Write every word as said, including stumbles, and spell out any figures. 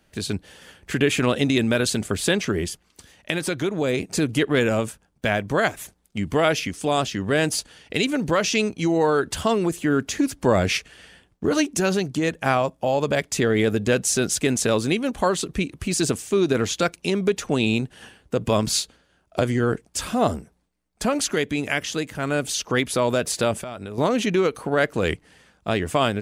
practice in traditional Indian medicine for centuries. And it's a good way to get rid of bad breath. You brush, you floss, you rinse, and even brushing your tongue with your toothbrush really doesn't get out all the bacteria, the dead skin cells, and even parts of pieces of food that are stuck in between the bumps of your tongue. Tongue scraping actually kind of scrapes all that stuff out. And as long as you do it correctly, uh, you're fine.